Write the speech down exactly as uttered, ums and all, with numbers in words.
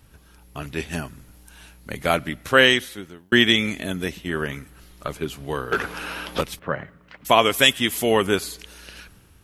unto him. May God be praised through the reading and the hearing of his word. Let's pray. Father, thank you for this